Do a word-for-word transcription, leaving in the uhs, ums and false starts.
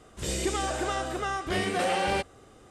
Come on, come on, come on, baby.